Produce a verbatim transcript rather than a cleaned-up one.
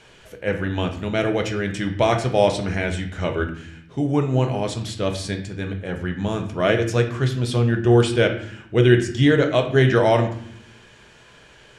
every month. No matter what you're into, Box of Awesome has you covered. Who wouldn't want awesome stuff sent to them every month, right? It's like Christmas on your doorstep. Whether it's gear to upgrade your autumn